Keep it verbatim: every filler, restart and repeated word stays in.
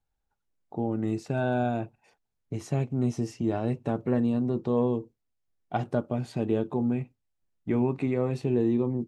con esa, esa necesidad de estar planeando todo, hasta pasaría a comer. Yo porque yo a veces le digo a mi